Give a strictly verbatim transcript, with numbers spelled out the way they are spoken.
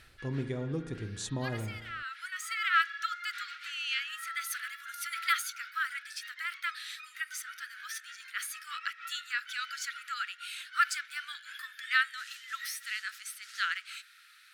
Don Miguel looked at him, smiling. Buonasera, buonasera a tutte e tutti. Inizia adesso la rivoluzione classica qua a Radio Città Aperta. Un grande saluto dal vostro D J classico Attilia Kyoko Cernitori. Oggi abbiamo un compleanno illustre da festeggiare.